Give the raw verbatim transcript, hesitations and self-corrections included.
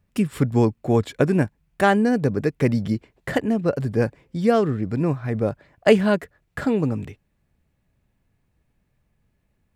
ꯀꯤ football coach ꯑꯗꯨꯅ ꯀꯥꯟꯅꯗꯕꯗ ꯀꯔꯤꯒꯤ ꯈꯠꯅꯕ ꯑꯗꯨꯗ ꯌꯥꯎꯔꯨꯔꯤꯕꯅꯣ ꯍꯥꯏꯕ ꯑꯩꯍꯥꯛ ꯈꯪꯕ ꯉꯝꯗꯦ ꯫